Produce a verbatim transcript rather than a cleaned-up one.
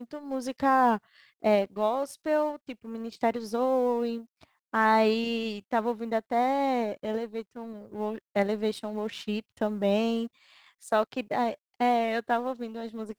muito música, eh, gospel, tipo Ministério Zoe, aí estava ouvindo até Elevation Wo Elevation Worship também, só que da é, eu estava ouvindo umas músicas